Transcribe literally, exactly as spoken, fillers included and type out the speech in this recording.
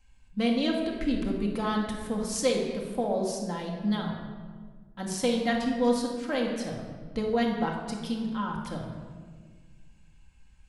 Many of the people began to forsake the false knight now, and saying that he was a traitor, they went back to King Arthur.